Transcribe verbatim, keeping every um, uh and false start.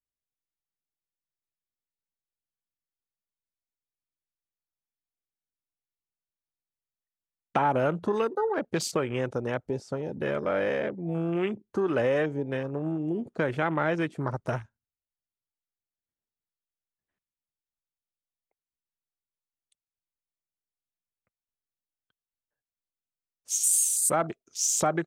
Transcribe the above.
Tarântula não é peçonhenta, né? A peçonha dela é muito leve, né? Nun- Nunca, jamais vai te matar. Sabe, sabe